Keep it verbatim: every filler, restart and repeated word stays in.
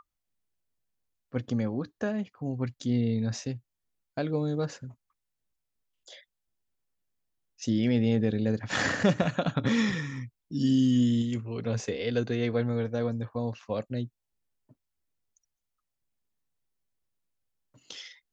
Porque me gusta, es como porque, no sé, algo me pasa. Sí, me tiene terrible atrapado. Y pues, no sé, el otro día igual me acordaba cuando jugamos Fortnite.